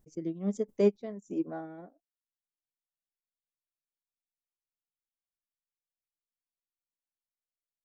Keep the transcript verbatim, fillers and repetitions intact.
Se le vino ese techo encima.